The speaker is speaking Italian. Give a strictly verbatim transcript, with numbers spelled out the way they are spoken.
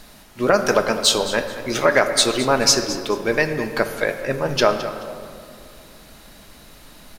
Durante la canzone, il ragazzo rimane seduto bevendo un caffè e mangiando.